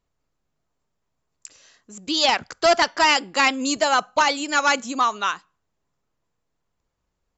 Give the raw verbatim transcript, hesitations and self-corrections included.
сбер кто такая гамидова полина вадимовна